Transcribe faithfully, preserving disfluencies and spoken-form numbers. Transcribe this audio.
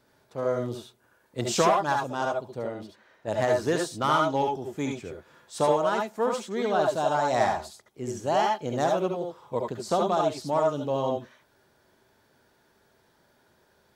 terms, in sharp mathematical terms, that has this non-local feature. So when I first realized that, I asked, is that inevitable, or could somebody smarter than Bohm